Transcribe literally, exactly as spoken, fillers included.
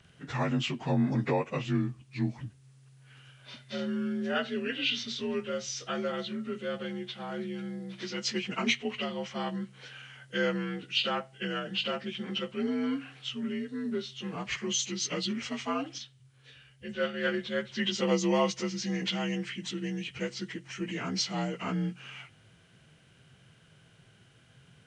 Italien zu kommen und dort Asyl suchen? Ähm, ja, theoretisch ist es so, dass alle Asylbewerber in Italien gesetzlichen Anspruch darauf haben, ähm, staat, äh, in staatlichen Unterbringungen zu leben bis zum Abschluss des Asylverfahrens. In der Realität sieht es aber so aus, dass es in Italien viel zu wenig Plätze gibt für die Anzahl an